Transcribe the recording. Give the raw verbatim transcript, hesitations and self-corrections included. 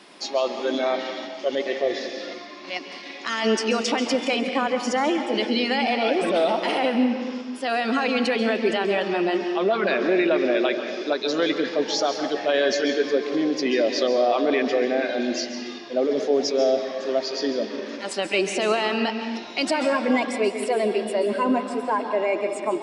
rather than uh, try and make it close. Brilliant. And your twentieth game for Cardiff today? I don't know if you knew that. It is. Um, so um, how are you enjoying your rugby down here at the moment? I'm loving it, really loving it. Like, like there's a really good coaching staff, really good players, really good uh, community here. So uh, I'm really enjoying it, and you know, looking forward to, uh, to the rest of the season. That's lovely. So um, in terms of having next week still in Beaton, how much is that going to give us confidence?